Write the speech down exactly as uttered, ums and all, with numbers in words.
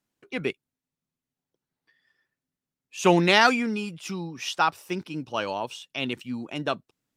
You be. So now you need to stop thinking playoffs. And if you end up